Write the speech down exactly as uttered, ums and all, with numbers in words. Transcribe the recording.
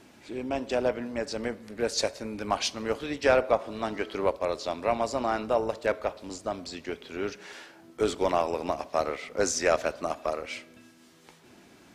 Mən gələ bilməyəcəm, biraz çətindir, maşınım yoxdur, gəlib qapından götürüb aparacam. Ramazan ayında Allah gəlib qapımızdan bizi götürür, öz qonaqlığına aparır, öz ziyafətinə aparır.